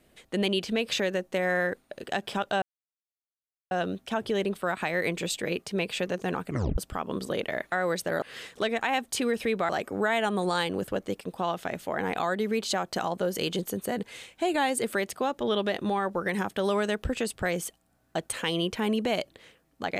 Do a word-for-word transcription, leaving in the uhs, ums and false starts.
then they need to make sure that they're a cal- uh, um, calculating for a higher interest rate to make sure that they're not going to have those problems later. Borrowers that are like, I have two or three bar like right on the line with what they can qualify for. And I already reached out to all those agents and said, hey guys, if rates go up a little bit more, we're going to have to lower their purchase price a tiny, tiny bit. Like I